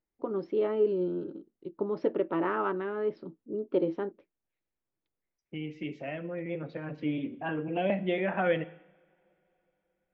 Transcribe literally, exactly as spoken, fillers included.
conocía el, el cómo se preparaba, nada de eso. Interesante. Y sí, sabe muy bien, o sea, si alguna vez llegas a Venezuela,